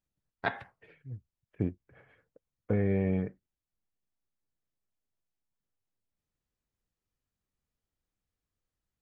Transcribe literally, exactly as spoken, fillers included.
Sí. Eh,